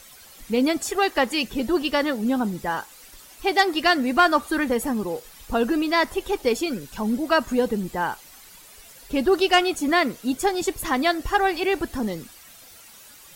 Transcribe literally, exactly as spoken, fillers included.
내년 칠월까지 계도 기간을 운영합니다. 해당 기간 위반 업소를 대상으로 벌금이나 티켓 대신 경고가 부여됩니다. 계도 기간이 지난 이천이십사 년 팔월 일일부터는